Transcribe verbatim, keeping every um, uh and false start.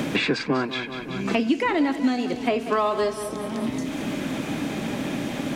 It's just lunch. Hey, you got enough money to pay for all this?